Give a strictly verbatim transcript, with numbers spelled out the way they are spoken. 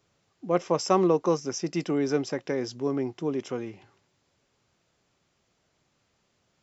But for some locals, the city tourism sector is booming too literally.